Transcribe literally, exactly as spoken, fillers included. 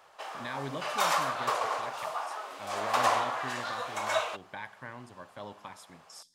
Now, we'd love to welcome our guests to the podcast. Uh, we're always love hearing about the intellectual backgrounds of our fellow classmates.